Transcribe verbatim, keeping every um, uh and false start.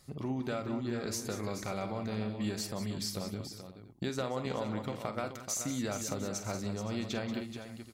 رو در روی استقلال طلبان بی اسلامی ایستاده بود. یه زمانی آمریکا فقط سی درصد از هزینه‌های جنگ